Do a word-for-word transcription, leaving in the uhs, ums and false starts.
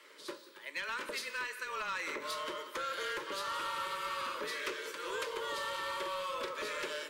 Eine Lanze wie nice Olai.